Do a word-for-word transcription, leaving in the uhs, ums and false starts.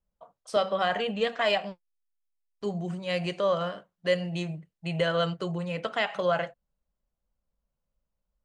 suatu hari dia kayak tubuhnya gitu loh, dan di di dalam tubuhnya itu kayak keluar